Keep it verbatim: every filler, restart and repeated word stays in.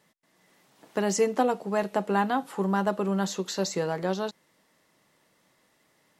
Presenta la coberta plana formada per una successió de lloses.